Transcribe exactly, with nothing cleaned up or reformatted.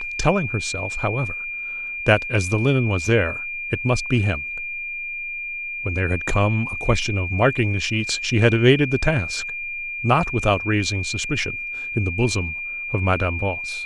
telling herself, however, that as the linen was there, it must be hemmed. When there had come a question of marking the sheets, she had evaded the task, not without raising suspicion in the bosom of Madame Voss.